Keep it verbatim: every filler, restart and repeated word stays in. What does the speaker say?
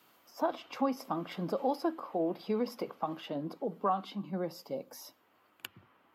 Such choice functions are also called heuristic functions or branching heuristics.